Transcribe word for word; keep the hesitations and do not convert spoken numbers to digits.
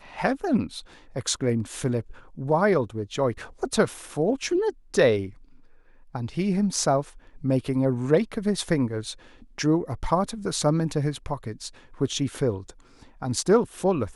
heavens!" exclaimed Philip, wild with joy. "What a fortunate day!" And he himself, making a rake of his fingers, drew a part of the sum into his pockets, which he filled, and still full of